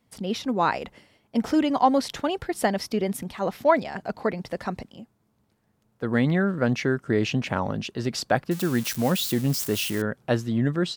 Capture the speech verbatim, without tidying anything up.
nationwide, including almost twenty percent of students in California, according to the company. The Rainier Venture Creation Challenge is expected to reach more students this year as the university